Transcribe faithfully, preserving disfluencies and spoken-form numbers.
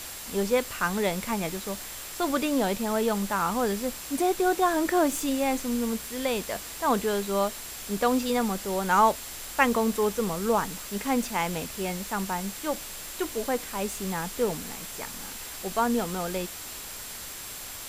有些旁人看起来就说说不定有一天会用到，或者是你直接丢掉很可惜耶，什么什么之类的。但我觉得说你东西那么多，然后办公桌这么乱，你看起来每天上班就就不会开心啊，对我们来讲啊，我不知道你有没有类似